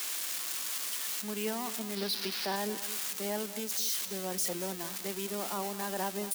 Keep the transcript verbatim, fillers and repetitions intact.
Murió en el Hospital Bellvitge de Barcelona debido a una grave